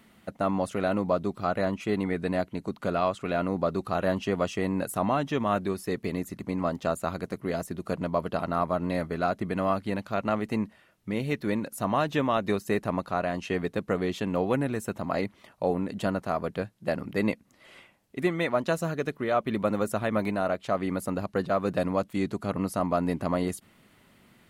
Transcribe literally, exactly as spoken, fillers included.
ඇතනම් ඔස්ට්‍රේලියානු බදු කාර්යාංශයේ නිවේදනයක් නිකුත් කළා. ඔස්ට්‍රේලියානු බදු කාර්යාංශයේ වශයෙන් සමාජ මාධ්‍ය ඔස්සේ පෙනී සිටිමින් වංචා සහගත ක්‍රියා සිදු කරන බවට අනාවරණය වෙලා තිබෙනවා කියන කාරණාව. ඉතින් මේ හේතුවෙන් සමාජ මාධ්‍ය ඔස්සේ තම කාර්යාංශයේ වෙත ප්‍රවේශ නොවන ලෙස තමයි ඔවුන් ජනතාවට දැනුම් දෙන්නේ. ඉතින් මේ වංචා සහගත ක්‍රියා පිළිබඳව සහාය මගින් ආරක්ෂා වීම සඳහා ප්‍රජාව දැනුවත් විය යුතු කරුණු සම්බන්ධයෙන් තමයි